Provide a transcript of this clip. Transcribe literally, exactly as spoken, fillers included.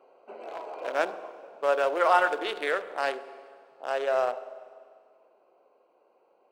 Amen? But uh, we're honored to be here. I, I, uh,